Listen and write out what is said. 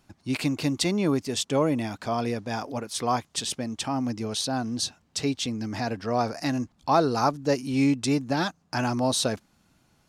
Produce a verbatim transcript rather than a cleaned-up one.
You can continue with your story now, Kylie, about what it's like to spend time with your sons, teaching them how to drive. And I loved that you did that. And I'm also